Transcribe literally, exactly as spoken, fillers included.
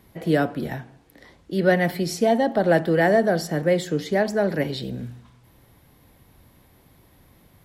Etiòpia i beneficiada per l'aturada dels serveis socials del règim.